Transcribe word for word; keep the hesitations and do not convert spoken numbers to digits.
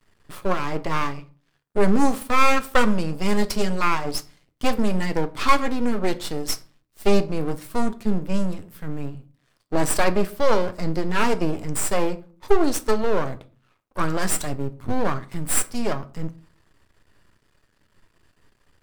before I die. Remove far from me vanity and lies. Give me neither poverty nor riches. Feed me with food convenient for me, lest I be full and deny thee and say, who is the Lord? Or lest I be poor and steal and